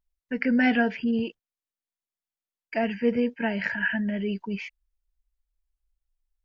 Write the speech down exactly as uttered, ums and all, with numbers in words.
Fe gymerodd hi gerfydd ei braich a hanner ei gweithio.